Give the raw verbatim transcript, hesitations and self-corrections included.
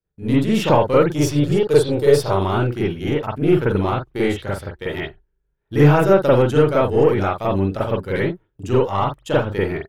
نجی شاپر کسی بھی قسم کے سامان کے لیے اپنی خدمات پیش کر سکتے ہیں، لہذا توجہ کا وہ علاقہ منتخب کریں جو آپ چاہتے ہیں۔